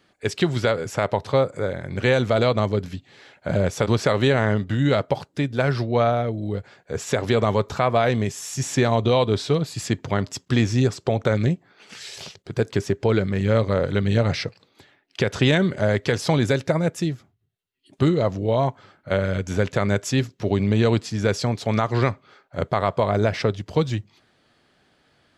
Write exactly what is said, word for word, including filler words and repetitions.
Est-ce que vous a, ça apportera euh, une réelle valeur dans votre vie? Euh, ça doit servir à un but, apporter de la joie ou euh, servir dans votre travail, mais si c'est en dehors de ça, si c'est pour un petit plaisir spontané, peut-être que c'est pas le meilleur, euh, le meilleur achat. Quatrième, euh, quelles sont les alternatives? Il peut avoir euh, des alternatives pour une meilleure utilisation de son argent euh, par rapport à l'achat du produit.